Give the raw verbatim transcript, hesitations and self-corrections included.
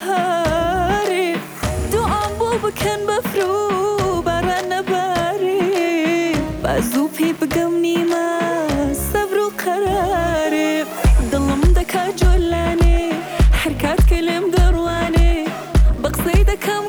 هاری دوام بو بکن بفرو باران نباری بازو پی بگم نیما صبر و قراری دلم دکا جولانی حرکات کلم دروانی بقصی دکم